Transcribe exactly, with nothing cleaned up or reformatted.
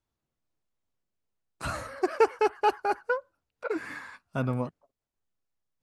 انا ما